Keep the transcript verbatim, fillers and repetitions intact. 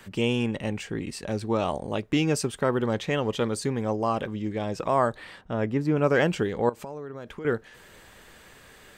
gain entries as well. Like being a subscriber to my channel, which I'm assuming a lot of you guys are, uh, gives you another entry, or a follower to my Twitter